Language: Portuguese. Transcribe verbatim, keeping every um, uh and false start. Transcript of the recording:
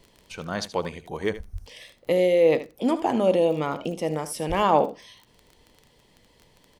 internacionais podem recorrer? É, no panorama internacional,